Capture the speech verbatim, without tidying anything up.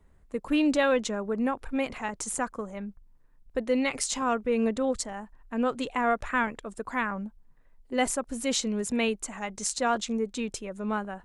The Queen Dowager would not permit her to suckle him, but the next child being a daughter, and not the heir apparent of the crown, less opposition was made to her discharging the duty of a mother.